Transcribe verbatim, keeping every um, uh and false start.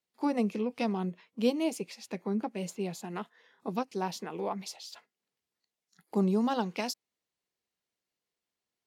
kuitenkin lukemaan Genesiksestä, kuinka vesi ja sana ovat läsnä luomisessa. Kun Jumalan käs